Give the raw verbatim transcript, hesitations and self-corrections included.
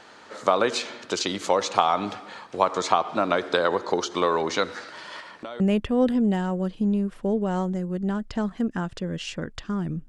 village to see firsthand what was happening out there with coastal erosion. Now, and they told him now what he knew full well they would not tell him after a short time.